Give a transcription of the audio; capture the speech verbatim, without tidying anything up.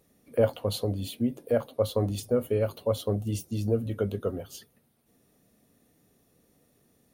R trois cent dix-huit, R trois cent dix-neuf et R trois cent dix tiret dix-neuf du code de commerce.